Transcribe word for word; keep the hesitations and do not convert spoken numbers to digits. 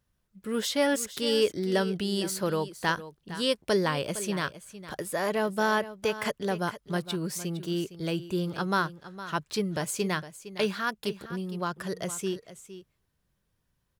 ꯕ꯭ꯔꯨꯁꯦꯜꯁꯀꯤ ꯂꯝꯕꯤ ꯁꯣꯔꯣꯛꯇ ꯌꯦꯛꯄ ꯂꯥꯏ ꯑꯁꯤꯅ ꯐꯖꯔꯕ ꯇꯦꯛꯈꯠꯂꯕ ꯃꯆꯨꯁꯤꯡꯒꯤ ꯂꯩꯇꯦꯡ ꯑꯃ ꯍꯥꯞꯆꯤꯟꯕ ꯑꯁꯤꯅ ꯑꯩꯍꯥꯛꯀꯤ ꯄꯨꯛꯅꯤꯡ ꯋꯥꯈꯜ ꯑꯁꯤ